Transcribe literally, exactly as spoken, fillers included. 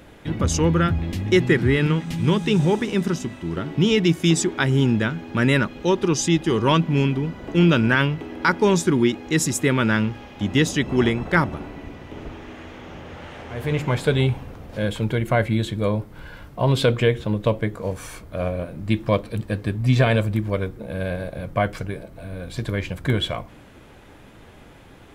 Para sobra e terreno não tem hobby infraestrutura, nem edifício ainda, mas em outro sítio rond mundo, onde não a construir o sistema não de district cooling capa. I finished my study uh, some thirty-five years ago on the subject, on the topic of uh, deep water, uh, the design of a deep water uh, pipe for the uh, situation of Curaçao.